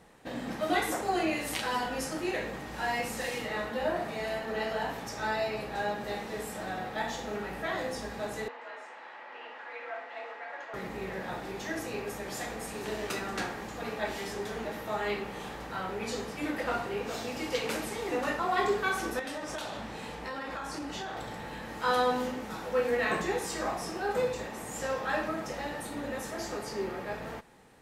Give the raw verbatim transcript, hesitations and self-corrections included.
Well, my school is uh, musical theater. I studied at AMDA, and when I left, I um, met this, uh, actually one of my friends, her cousin, was the creator of Penguin Repertory Theater out in New Jersey. It was their second season, and now around twenty-five years, and really a fine um, regional theater company. But we did dance and sing, and I went, oh, I do costumes, I know so. And I costumed the show. Um, when you're an actress, you're also a waitress. So I worked at some of the best restaurants in New York.